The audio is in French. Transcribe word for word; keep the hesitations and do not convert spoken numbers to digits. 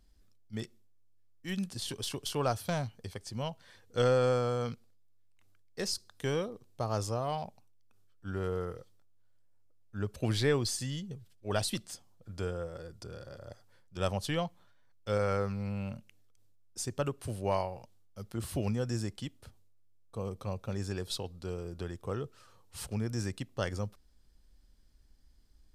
Mais une, sur, sur, sur la fin, effectivement, euh, est-ce que, par hasard, le, le projet aussi, pour la suite de, de, de l'aventure, euh, c'est pas de pouvoir un peu fournir des équipes quand, quand, quand les élèves sortent de, de l'école, fournir des équipes, par exemple,